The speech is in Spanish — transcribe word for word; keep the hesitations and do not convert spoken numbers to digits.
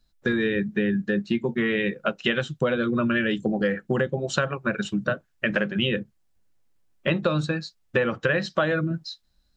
de- de- del chico que adquiere sus poderes de alguna manera y como que descubre cómo usarlos me resulta entretenida. Entonces, de los tres Spider-Mans,